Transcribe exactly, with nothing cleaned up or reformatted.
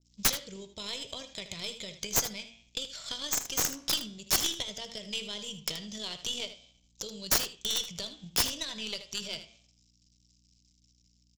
जब रोपाई और कटाई करते समय एक खास किस्म की मिट्टी पैदा करने वाली गंध आती है तो मुझे एकदम घिन आने लगती है।